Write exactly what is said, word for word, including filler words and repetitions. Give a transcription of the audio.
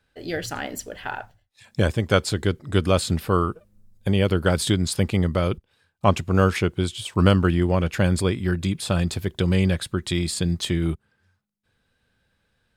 your science would have. Yeah, I think that's a good good lesson for any other grad students thinking about entrepreneurship, is just remember you want to translate your deep scientific domain expertise into